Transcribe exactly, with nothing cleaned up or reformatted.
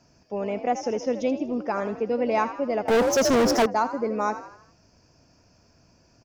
Pone presso le sorgenti vulcaniche dove le acque della pozza sono scaldate del magma